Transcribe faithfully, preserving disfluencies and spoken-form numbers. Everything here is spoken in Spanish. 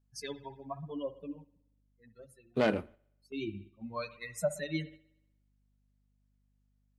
hacía un poco más monótono. Entonces, claro. Sí, como esa serie